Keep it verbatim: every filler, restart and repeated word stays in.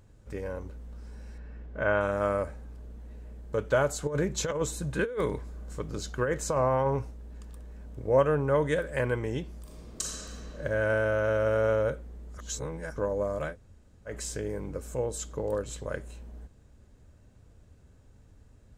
at the end. Uh, but that's what he chose to do for this great song, Water No Get Enemy. Uh, scroll out. I like seeing the full scores, like